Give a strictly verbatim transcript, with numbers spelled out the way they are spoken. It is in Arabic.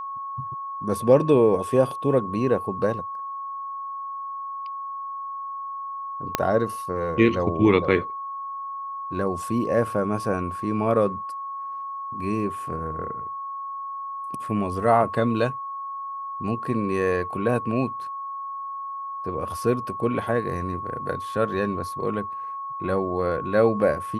بس برضو فيها خطورة كبيرة، خد بالك. انت عارف آه، ايه لو الخطورة لو طيب؟ لو في آفة مثلا، في مرض جه في في مزرعة كاملة، ممكن ي- كلها تموت، تبقى خسرت كل حاجة يعني، ب- بعد الشر يعني. بس بقولك، لو لو بقى في